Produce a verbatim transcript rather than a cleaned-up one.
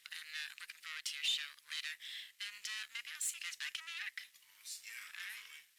And uh, I'm looking forward to your show later. And uh, maybe I'll see you guys back in New York. Yeah, definitely.